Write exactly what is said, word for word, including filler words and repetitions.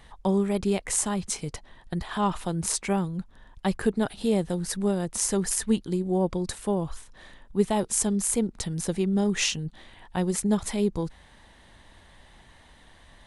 Already excited and half unstrung, I could not hear those words so sweetly warbled forth. Without some symptoms of emotion, I was not able